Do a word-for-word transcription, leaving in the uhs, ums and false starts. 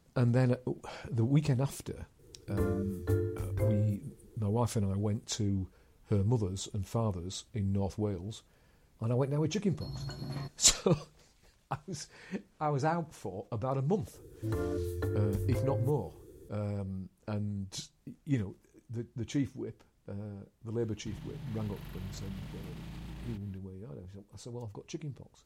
and then the weekend after, um, we, my wife and I went to her mother's and father's in North Wales, and I went down with chickenpox. So I was I was out for about a month, uh, if not more. Um, and you know, the the chief whip, uh, the Labour chief whip, rang up and said, well, "You wonder where you are?" I said, "Well, I've got chickenpox."